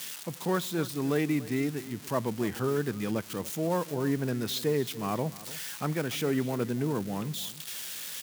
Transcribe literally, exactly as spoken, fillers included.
Of course, there's the Lady D that you've probably heard in the Electro four or even in the stage model. I'm going to show you one of the newer ones.